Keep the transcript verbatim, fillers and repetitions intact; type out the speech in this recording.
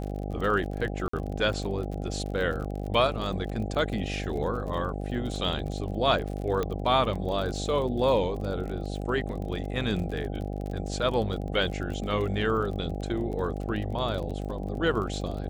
the very picture of desolate despair. But on the Kentucky shore are few signs of life, for the bottom lies so low that it is frequently inundated, and settlement ventures no nearer than two or three miles from the riverside.